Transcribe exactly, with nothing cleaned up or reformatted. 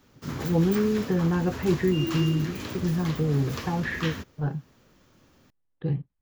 我们的那个配置已经基本上就消失了。对。